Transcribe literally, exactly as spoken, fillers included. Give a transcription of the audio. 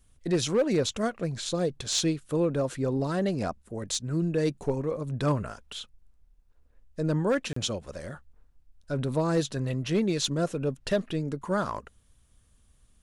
It is really a startling sight to see Philadelphia lining up for its noonday quota of donuts. And the merchants over there have devised an ingenious method of tempting the crowd.